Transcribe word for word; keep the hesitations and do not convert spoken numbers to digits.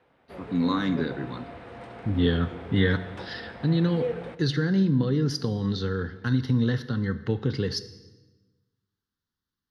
Fucking lying to everyone. Yeah, yeah. And you know, is there any milestones or anything left on your bucket list?